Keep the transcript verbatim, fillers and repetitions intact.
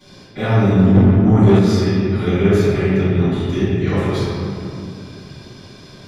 Erneni, bouleversé, révèle sa véritable identité et offre ses mains.